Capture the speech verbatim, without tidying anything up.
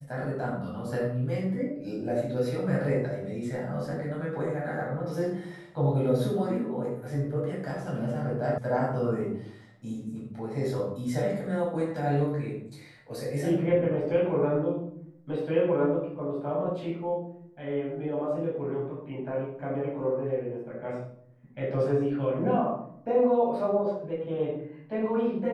está retando, ¿no? O sea, en mi mente l- la situación me reta y me dice, ah, o sea que no me puedes ganar, ¿no? Entonces, como que lo asumo, digo, "Oye, o sea, en mi propia casa me vas a retar, trato de, y, y pues eso. Y sabes que me he dado cuenta algo que, o sea, esa, Sí, fíjate, me estoy acordando, me estoy acordando que cuando estaba más chico, eh, mi mamá se le ocurrió p- pintar, el- cambiar el color de, de nuestra casa. Entonces dijo, no, tengo, somos de que tengo hijos,